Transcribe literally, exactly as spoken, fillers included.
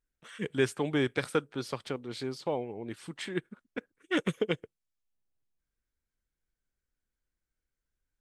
Laisse tomber, personne peut sortir de chez soi, on, on est foutu.